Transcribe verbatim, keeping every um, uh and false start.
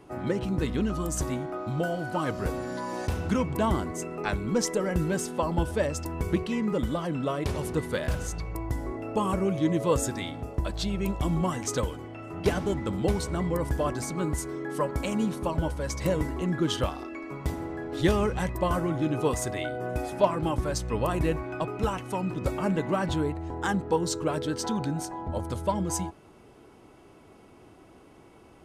making the university more vibrant. Group dance and Mister and Miss Farmer Fest became the limelight of the fest. Parul University, achieving a milestone, gathered the most number of participants from any Farmer Fest held in Gujarat. Here at Parul University, Farmer Fest provided a platform to the undergraduate and postgraduate students of the pharmacy